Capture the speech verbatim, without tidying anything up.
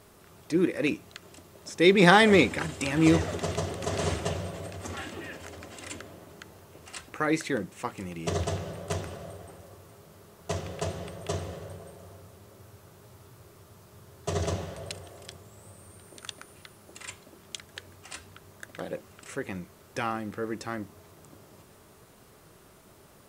Dude, Eddie. Stay behind me. God damn you. Christ, you're a fucking idiot. If I had a freaking dime for every time